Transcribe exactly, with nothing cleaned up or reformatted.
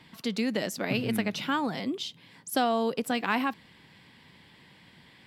to do this, right? Mm-hmm. It's like a challenge. So it's like I have